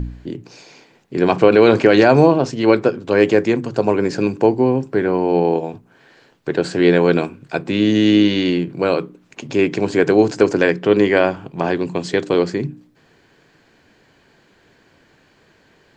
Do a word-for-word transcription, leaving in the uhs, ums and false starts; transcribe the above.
Y, y lo más probable, bueno, es que vayamos, así que igual to- todavía queda tiempo, estamos organizando un poco, pero, pero se viene bueno. A ti, bueno, ¿qué, qué- qué música te gusta? ¿Te gusta la electrónica? ¿Vas a algún concierto o algo así?